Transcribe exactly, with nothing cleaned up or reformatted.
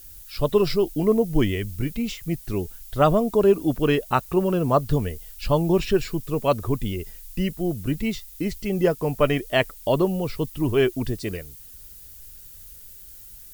সতেরোশো ঊননব্বইয়ে ব্রিটিশ মিত্র ট্রাভাঙ্কোরের উপরে আক্রমণের মাধ্যমে সংঘর্ষের সূত্রপাত ঘটিয়ে টিপু ব্রিটিশ ইস্ট ইন্ডিয়া কোম্পানির এক অদম্য শত্রু হয়ে উঠেছিলেন।